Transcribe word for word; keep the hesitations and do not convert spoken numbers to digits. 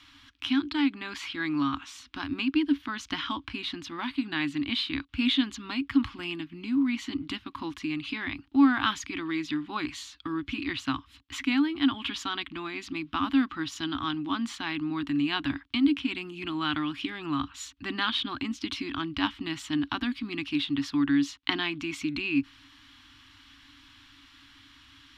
Can't diagnose hearing loss, but may be the first to help patients recognize an issue. Patients might complain of new recent difficulty in hearing, or ask you to raise your voice or repeat yourself. Scaling and ultrasonic noise may bother a person on one side more than the other, indicating unilateral hearing loss. The National Institute on Deafness and Other Communication Disorders, N I D C D,